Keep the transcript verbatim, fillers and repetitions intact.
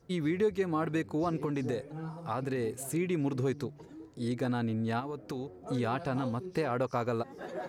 ಈ video game ಆಡಬೇಕು ಅನ್ಕೊಂಡಿದ್ದೆ, ಆದ್ರೆ ಸಿಡಿ ಮುರಿದೋಯ್ತು. ಈಗ ನಾನಿನ್ಯಾವತ್ತೂ ಈ ಆಟನ ಮತ್ತೆ ಆಡೋಕ್ಕಾಗಲ್ಲ.